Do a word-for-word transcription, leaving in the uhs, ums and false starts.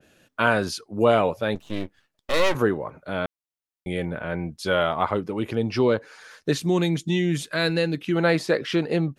as well. Thank you, everyone, uh, in, and uh, I hope that we can enjoy this morning's news and then the Q and A section in